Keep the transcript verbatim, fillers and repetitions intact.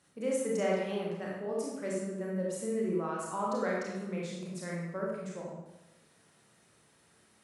It is the dead hand that holds in prison within the obscenity laws all direct information concerning birth control.